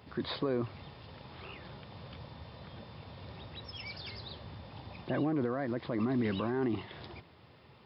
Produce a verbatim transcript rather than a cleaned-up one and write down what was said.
Secret Slough. That one to the right looks like it might be a brownie.